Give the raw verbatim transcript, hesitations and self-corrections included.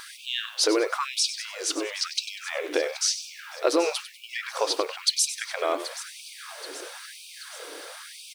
So when it comes to these movies like D N A and things, as long as we make the cost function specific enough,